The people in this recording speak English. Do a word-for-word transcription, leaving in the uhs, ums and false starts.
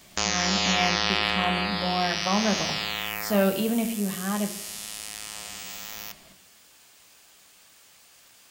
um, and become more vulnerable. So even if you had a